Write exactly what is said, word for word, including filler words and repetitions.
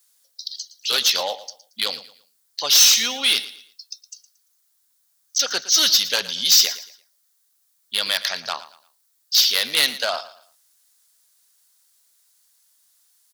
追求用 pursuing 这个自己的理想，你有没有看到前面的